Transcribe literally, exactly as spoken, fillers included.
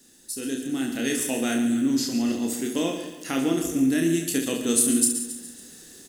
مثلا تو منطقه خاورمیانه و شمال آفریقا توان خوندن یک کتاب داستان